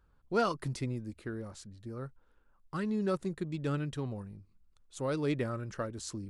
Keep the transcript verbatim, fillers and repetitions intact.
"Well," continued the curiosity dealer, "I knew nothing could be done until morning, so I lay down and tried to sleep.